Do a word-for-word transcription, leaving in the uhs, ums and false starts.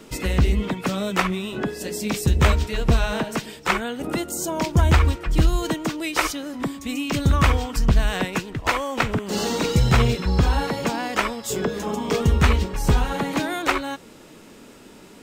Standing in front of me, sexy seductive eyes. Girl, if it's alright with you, then we should be alone tonight. Oh, baby, why, why don't you come on and get inside? Girl, I